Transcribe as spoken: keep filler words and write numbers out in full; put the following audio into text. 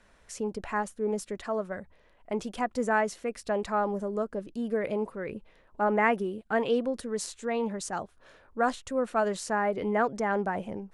seemed to pass through Mister Tulliver, and he kept his eyes fixed on Tom with a look of eager inquiry, while Maggie, unable to restrain herself, rushed to her father's side and knelt down by him,